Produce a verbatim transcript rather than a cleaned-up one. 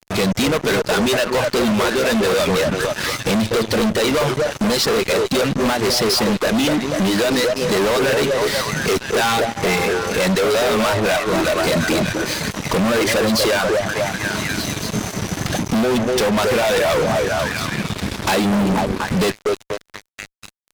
argentino, pero también a costa de un mayor endeudamiento. En estos treinta y dos meses de gestión, más de sesenta mil millones de dólares está eh, endeudado más la, la Argentina, con una diferencia mucho más grave ahora. Hay un